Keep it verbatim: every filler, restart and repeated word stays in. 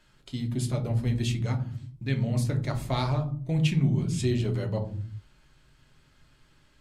que, que o Estadão foi investigar, demonstra que a farra continua, seja verba